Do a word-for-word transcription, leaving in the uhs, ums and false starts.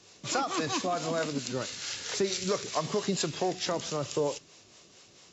It's up, they're sliding all over the joint. See, look, I'm cooking some pork chops and I thought,